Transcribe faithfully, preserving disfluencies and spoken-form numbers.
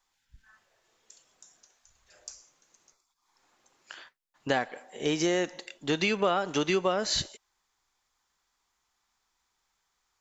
দেখ, এই যে যদিও বা যদিও বা